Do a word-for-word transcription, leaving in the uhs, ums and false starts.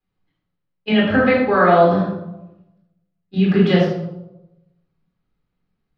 In a perfect world you could just